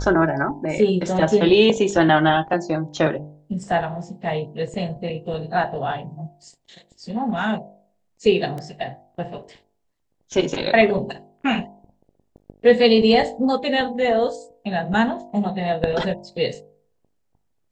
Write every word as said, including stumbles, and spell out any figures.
sonora, ¿no? De sí, estás feliz y suena una canción chévere. Está la música ahí presente y todo el rato, ay, no. Sí, no, mal. Sí, la música, perfecto. Sí, sí. Pregunta. ¿Preferirías no tener dedos en las manos o no tener dedos en los pies?